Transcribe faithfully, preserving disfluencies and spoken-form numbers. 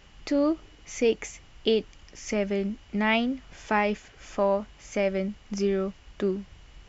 two six eight seven nine five four seven zero two